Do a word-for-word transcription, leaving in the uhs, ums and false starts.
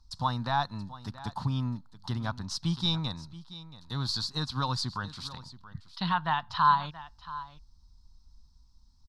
explained that, and the, the Queen getting up and speaking, and it was just, it's really super interesting to have that tie.